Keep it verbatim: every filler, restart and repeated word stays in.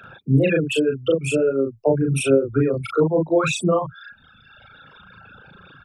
Nie wiem, czy dobrze powiem, że wyjątkowo głośno.